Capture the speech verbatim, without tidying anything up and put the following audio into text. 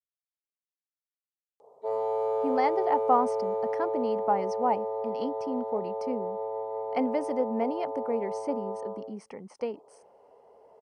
He landed at Boston accompanied by his wife in eighteen forty-two and visited many of the greater cities of the eastern states.